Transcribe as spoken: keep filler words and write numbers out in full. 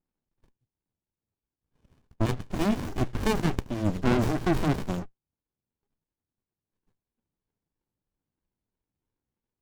L'actrice est très active dans les affaires enfants.